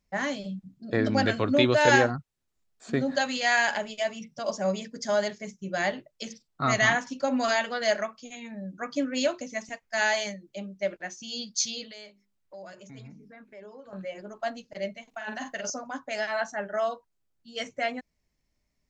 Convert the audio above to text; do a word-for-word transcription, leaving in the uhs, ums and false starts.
Ay, El bueno, deportivo nunca, sería... Sí. nunca había, había visto, o sea, había escuchado del festival. Es, será Ajá. así como algo de Rock in, Rock in Rio, que se hace acá en, en de Brasil, Chile, o este año se hizo en Perú, donde agrupan diferentes bandas, pero son más pegadas al rock. Y este año